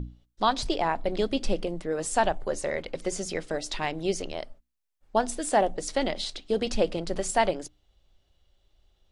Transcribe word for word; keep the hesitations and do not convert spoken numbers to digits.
Launch the app and you'll be taken through a setup wizard if this is your first time using it. Once the setup is finished, you'll be taken to the settings.